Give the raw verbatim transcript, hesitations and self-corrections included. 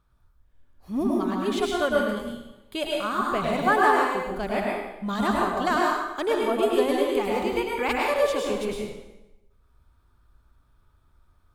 હું માની શકતો નથી કે આ પહેરવા લાયક ઉપકરણ મારા પગલાં અને વળી ગયેલી કેલરીને ટ્રેક કરી શકે છે.